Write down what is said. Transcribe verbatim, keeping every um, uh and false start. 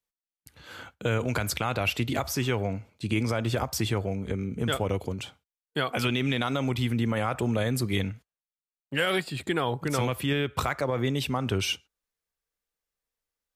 Äh, und ganz klar, da steht die Absicherung, die gegenseitige Absicherung im, im ja. Vordergrund. Ja. Also neben den anderen Motiven, die man ja hat, um dahin zu gehen. Ja, richtig, genau, genau. Jetzt haben wir viel Prack, aber wenig Mantisch.